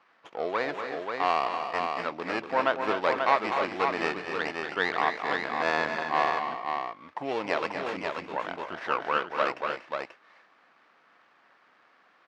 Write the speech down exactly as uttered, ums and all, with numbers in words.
always, always, uh, in, in a limited format, so like obviously limited, great, great options, and then um, um, cool and yeah, like in single format for sure, where it's like, like, like.